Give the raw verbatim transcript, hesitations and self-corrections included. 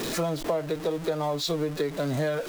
Difference particle can also be taken here